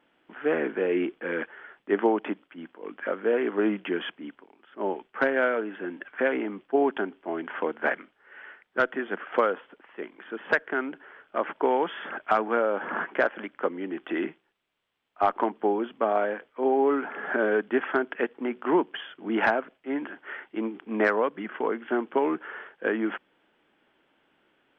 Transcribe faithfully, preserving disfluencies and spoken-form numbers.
very, very uh, devoted people. They are very religious people. So prayer is a very important point for them. That is the first thing. So second, of course, our Catholic community are composed by all uh, different ethnic groups. We have in in Nairobi, for example, uh, you've